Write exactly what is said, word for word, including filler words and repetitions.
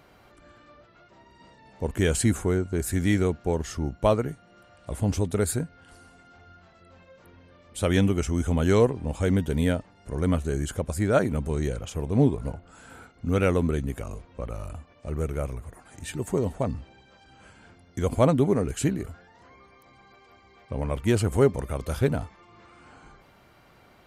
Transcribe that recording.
porque así fue decidido por su padre, Alfonso trece, sabiendo que su hijo mayor, don Jaime, tenía problemas de discapacidad y no podía, era sordomudo, no, no era el hombre indicado para albergar la corona. Y sí lo fue don Juan. Y don Juan anduvo en el exilio. La monarquía se fue por Cartagena.